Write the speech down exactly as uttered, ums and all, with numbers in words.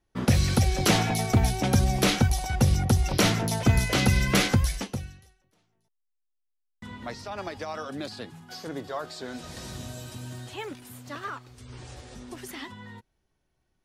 My son and my daughter are missing. It's gonna be dark soon. Tim, stop. What was that?